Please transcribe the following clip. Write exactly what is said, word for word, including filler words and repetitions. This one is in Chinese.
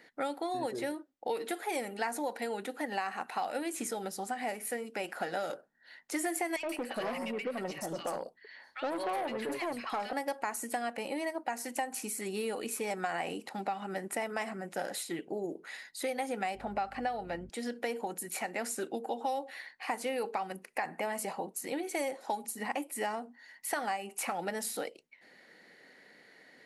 然后我就就是我就快点拉住我朋友，我就快点拉他跑，因为其实我们手上还有剩一杯可乐，就剩下那一杯可乐当时可乐还没被他们抢走，然后过后我们就开始跑到那个巴士站那边，因为那个巴士站其实也有一些马来同胞他们在卖他们的食物，所以那些马来同胞看到我们就是被猴子抢掉食物过后，他就有帮我们赶掉那些猴子，因为那些猴子它一直要上来抢我们的水。